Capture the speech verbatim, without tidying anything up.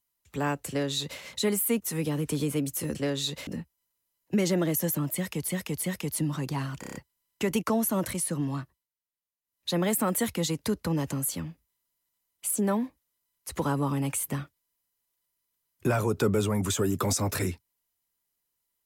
plate, là. Je, je le sais que tu veux garder tes vieilles habitudes, là. Je... Mais j'aimerais ça sentir que tire, que tire, que tu me regardes. Que t'es concentré sur moi. J'aimerais sentir que j'ai toute ton attention. Sinon, tu pourrais avoir un accident. La route a besoin que vous soyez concentrés.